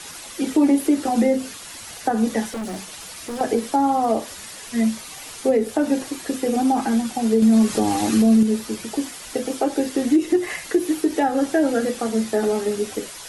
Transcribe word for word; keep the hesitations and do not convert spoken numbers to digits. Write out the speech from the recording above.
il faut laisser tomber sa vie personnelle. Tu vois, et ça, ouais. Ouais, ça, je trouve que c'est vraiment un inconvénient dans, dans le métier. Du coup, c'est pour ça que je te dis que si c'était à refaire, je n'allais pas refaire la vérité.